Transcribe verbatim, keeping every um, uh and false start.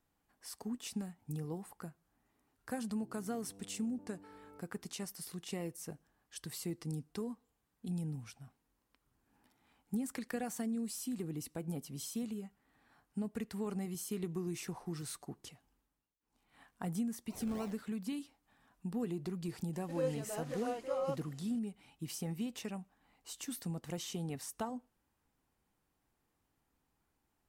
Скучно, неловко. Каждому казалось почему-то, как это часто случается, что все это не то и не нужно. Несколько раз они усиливались поднять веселье, но притворное веселье было еще хуже скуки. Один из пяти молодых людей, более других недовольный собой и другими, и всем вечером, с чувством отвращения встал